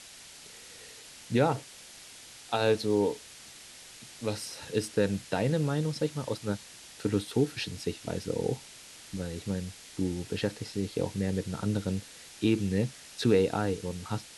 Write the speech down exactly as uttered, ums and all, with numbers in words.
Ja, also, was ist denn deine Meinung, sage ich mal, aus 'ner philosophischen Sichtweise auch? Weil ich meine, du beschäftigst dich ja auch mehr mit 'ner anderen Ebene zu A I und hast